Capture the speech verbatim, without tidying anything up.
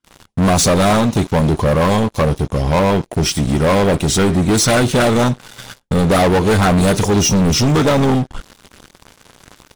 مثلا تکواندوکارا، کاراتکاها، کشتیگیرا و کسای دیگه سعی کردن در واقع همیت خودشون نشون بدن و